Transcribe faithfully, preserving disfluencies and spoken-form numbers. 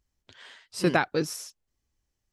So mm. that was